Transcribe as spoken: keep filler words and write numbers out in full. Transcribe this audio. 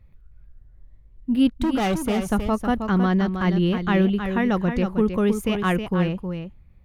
গীতটো গাইছে শ্বফকত আমানত আলীয়ে আৰু লিখাৰ লগতে সুৰ কৰিছে আৰ্কোৱে।